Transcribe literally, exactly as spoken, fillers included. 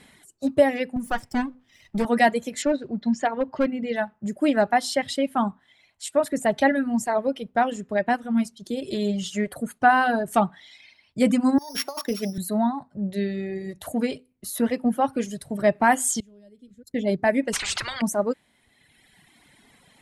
hyper réconfortant de regarder quelque chose où ton cerveau connaît déjà. Du coup, il va pas chercher. Enfin, je pense que ça calme mon cerveau quelque part. Je pourrais pas vraiment expliquer et je trouve pas. Enfin, euh, il y a des moments où je pense que j'ai besoin de trouver ce réconfort que je ne trouverais pas si je regardais quelque chose que j'avais pas vu parce que justement mon cerveau